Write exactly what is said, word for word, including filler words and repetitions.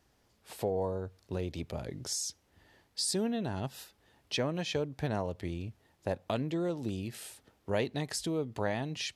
four ladybugs. Soon enough, Jonah showed Penelope that under a leaf, right next to a branch